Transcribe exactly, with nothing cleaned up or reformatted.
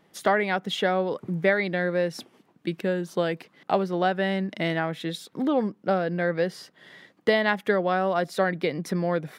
starting out the show, very nervous because, like, I was eleven and I was just a little uh, nervous. Then after a while, I started getting to more of the